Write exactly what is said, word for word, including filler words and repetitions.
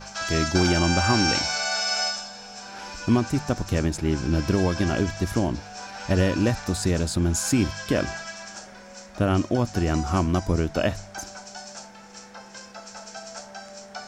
gå igenom behandling. När man tittar på Kevins liv med drogerna utifrån är det lätt att se det som en cirkel där han återigen hamnar på ruta ett.